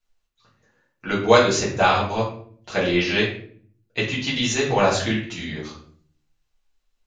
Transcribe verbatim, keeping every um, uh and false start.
Le bois de cet arbre, très léger, est utilisé pour la sculpture.